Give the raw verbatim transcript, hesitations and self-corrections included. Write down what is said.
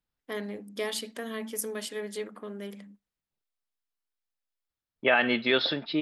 Yani gerçekten herkesin başarabileceği bir konu değil. Yani diyorsun ki